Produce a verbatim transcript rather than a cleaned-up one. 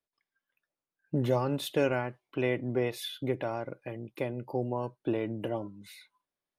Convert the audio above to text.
Jon Stewart played bass guitar and Ken Coomer played drums.